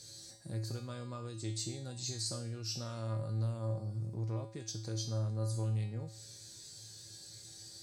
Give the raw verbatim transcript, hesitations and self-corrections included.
które mają małe dzieci, no dzisiaj są już na, na urlopie, czy też na, na zwolnieniu.